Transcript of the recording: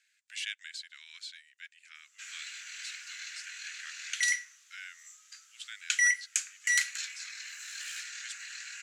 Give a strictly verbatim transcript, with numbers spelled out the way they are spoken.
budgetmæssigt og også i, hvad de har udrettet i sidste kamp. Øhm, Rusland er faktisk i det